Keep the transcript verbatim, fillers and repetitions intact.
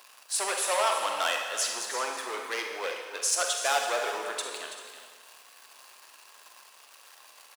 So it fell out one night as he was going through a great wood that such bad weather overtook him.